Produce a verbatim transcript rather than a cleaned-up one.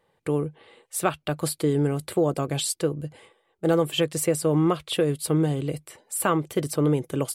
svarta kostymer och två dagars stubb, medan de försökte se så macho ut som möjligt, samtidigt som de inte lossade